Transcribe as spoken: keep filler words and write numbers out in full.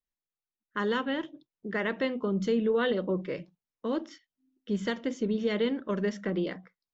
Halaber, Garapen Kontseilua legoke, hots, gizarte zibilaren ordezkariak.